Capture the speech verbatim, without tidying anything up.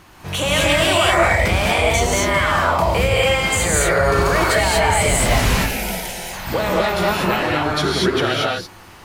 And now, it's Rich Eisen. Welcome to the Rich Eisen.